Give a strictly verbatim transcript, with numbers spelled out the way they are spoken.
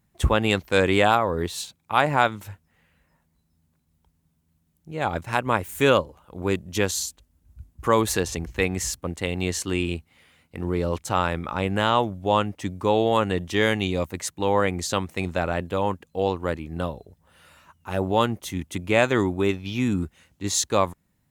twenty and thirty hours, I have, yeah, I've had my fill with just processing things spontaneously in real time. I now want to go on a journey of exploring something that I don't already know. I want to, together with you, discover